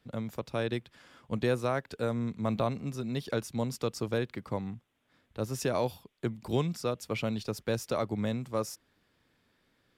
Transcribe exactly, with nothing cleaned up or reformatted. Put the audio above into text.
ähm, verteidigt. Und der sagt, ähm, Mandanten sind nicht als Monster zur Welt gekommen. Das ist ja auch im Grundsatz wahrscheinlich das beste Argument, was